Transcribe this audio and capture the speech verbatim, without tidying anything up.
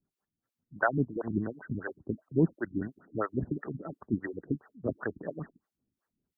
Damit werden die Menschenrechte ausgedünnt, verrissen und abgewertet, was Recht erlassen.